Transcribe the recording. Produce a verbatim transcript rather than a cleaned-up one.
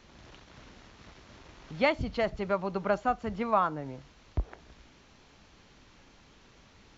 Я сейчас тебя буду бросаться диванами.